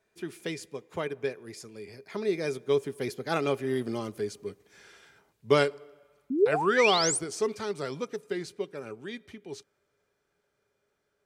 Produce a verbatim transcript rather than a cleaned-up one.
through Facebook quite a bit recently. How many of you guys go through Facebook? I don't know if you're even on Facebook. But I've realized that sometimes I look at Facebook and I read people's